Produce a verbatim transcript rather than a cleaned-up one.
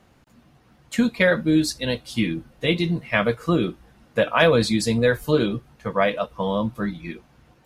Two caribous in a queue, they didn't have a clue that I was using their flue to write a poem for you.